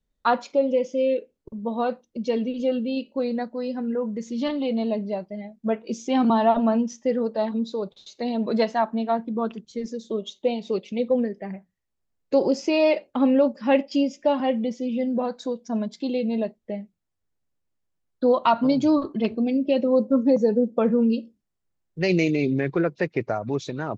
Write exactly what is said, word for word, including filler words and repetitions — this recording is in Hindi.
आजकल जैसे बहुत जल्दी जल्दी कोई ना कोई हम लोग डिसीजन लेने लग जाते हैं, बट इससे हमारा मन स्थिर होता है, हम सोचते हैं, जैसे आपने कहा कि बहुत अच्छे से सोचते हैं, सोचने को मिलता है। तो उससे हम लोग हर चीज का हर डिसीजन बहुत सोच समझ के लेने लगते हैं। तो आपने हाँ। जो रेकमेंड किया था वो तो मैं जरूर पढ़ूंगी। नहीं नहीं नहीं, मेरे को लगता है किताबों से ना